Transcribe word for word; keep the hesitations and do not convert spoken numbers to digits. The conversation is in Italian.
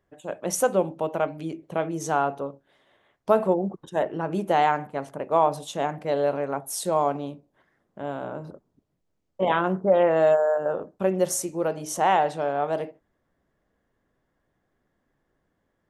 Cioè, è stato un po' travi- travisato. Poi comunque, cioè, la vita è anche altre cose, c'è anche le relazioni, eh, e anche eh, prendersi cura di sé, cioè avere